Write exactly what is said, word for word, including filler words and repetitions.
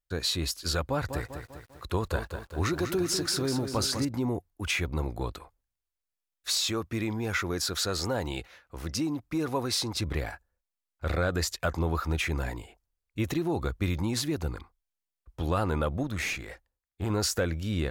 Сесть за парты, кто-то уже готовится к своему последнему учебному году. Все перемешивается в сознании в день первого сентября. Радость от новых начинаний и тревога перед неизведанным, планы на будущее и ностальгия